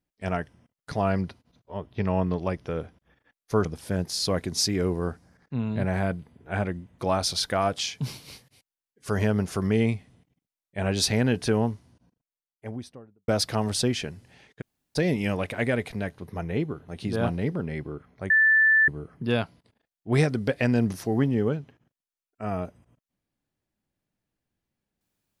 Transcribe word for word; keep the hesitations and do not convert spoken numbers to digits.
and I climbed, you know, on the like the first of the fence so I could see over, mm. and I had I had a glass of scotch for him and for me, and I just handed it to him, and we started the best conversation. Saying, you know, like I got to connect with my neighbor, like he's yeah. my neighbor, neighbor, like neighbor. Yeah, we had to, and then before we knew it, uh.